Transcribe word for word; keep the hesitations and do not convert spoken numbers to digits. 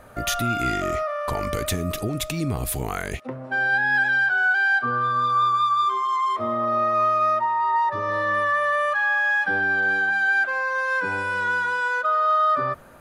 Kompetent und GEMA-frei.